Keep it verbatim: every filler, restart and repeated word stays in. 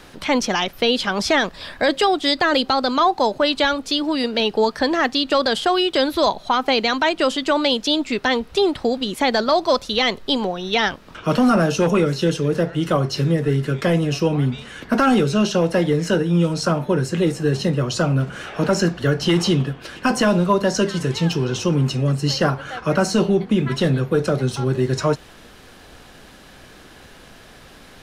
看起来非常像。而就职大礼包的猫狗徽章，几乎与美国肯塔基州的兽医诊所花费两百九十九美金举办竞图比赛的 logo 提案一模一样。好，通常来说会有一些所谓在笔稿前面的一个概念说明。那当然有时候时候在颜色的应用上，或者是类似的线条上呢，好，它是比较接近的。那只要能够在设计者清楚的说明情况之下，好，它似乎并不见得会造成所谓的一个抄袭。